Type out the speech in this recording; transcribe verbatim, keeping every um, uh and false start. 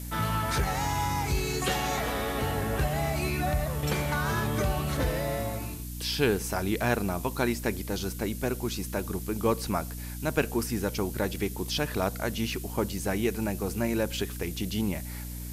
trzy. Sali Erna, wokalista, gitarzysta i perkusista grupy Godsmack. Na perkusji zaczął grać w wieku trzech lat, a dziś uchodzi za jednego z najlepszych w tej dziedzinie.